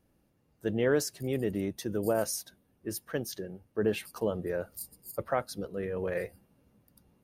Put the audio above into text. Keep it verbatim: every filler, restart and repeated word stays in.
The nearest community to the west is Princeton, British Columbia, approximately away.